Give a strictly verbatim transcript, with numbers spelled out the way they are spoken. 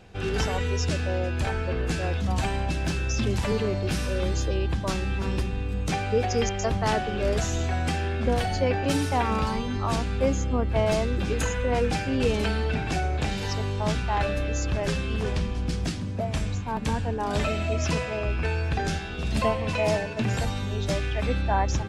This office cutter company dot com. Its review rating is eight point nine, which is the fabulous. The check-in time of this hotel is twelve p m Check-out time is twelve p m Pets are not allowed in this hotel. The hotel accepts major credit cards and